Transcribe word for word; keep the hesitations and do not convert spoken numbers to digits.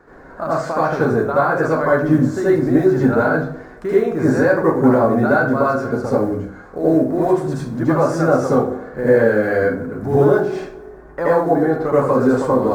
As faixas etárias, a partir de seis meses de idade, quem quiser procurar a unidade básica de saúde ou o posto de vacinação é, volante, é o momento para fazer a sua dose.